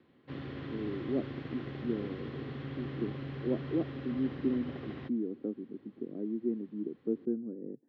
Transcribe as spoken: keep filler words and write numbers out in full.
Uh, what is your future? What What do you think you see yourself in the future? Are you going to be the person where